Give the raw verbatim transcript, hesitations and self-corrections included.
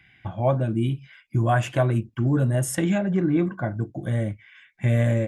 roda ali. Eu acho que a leitura, né, seja ela de livro, cara, do, é,